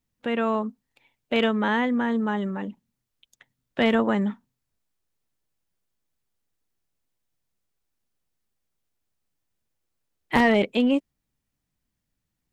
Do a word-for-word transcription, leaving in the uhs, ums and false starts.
pero, pero mal, mal, mal, mal. Pero bueno, a ver, en